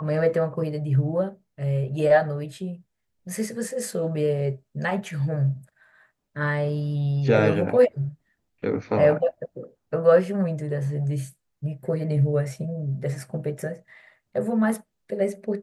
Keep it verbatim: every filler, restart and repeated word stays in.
Amanhã vai ter uma corrida de rua, é, e é à noite. Não sei se você soube, é Night Run. Aí, aí Já, eu vou já, correr. já ouvi É, eu, falar. eu gosto muito dessa, de, de correr de rua, assim, dessas competições. Eu vou mais pela esportiva